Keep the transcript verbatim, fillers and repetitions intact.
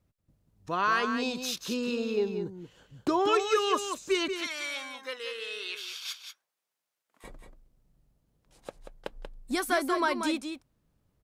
Vanichkin, do you speak English? Yes, I do, my deed.